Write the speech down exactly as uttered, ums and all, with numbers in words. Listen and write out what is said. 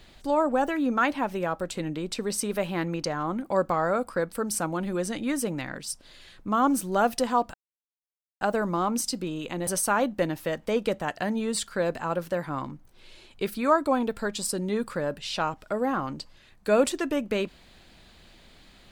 Explore whether you might have the opportunity to receive a hand-me-down or borrow a crib from someone who isn't using theirs. Moms love to help other moms-to-be, and as a side benefit, they get that unused crib out of their home. If you are going to purchase a new crib, shop around. Go to the Big Baby